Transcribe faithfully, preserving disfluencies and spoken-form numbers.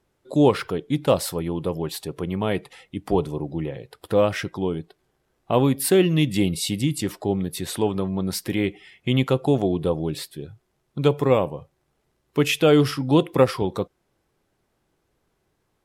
Кошка и та свое удовольствие понимает и по двору гуляет, пташек ловит. А вы цельный день сидите в комнате, словно в монастыре, и никакого удовольствия. Да право. Почитай, уж год прошел, как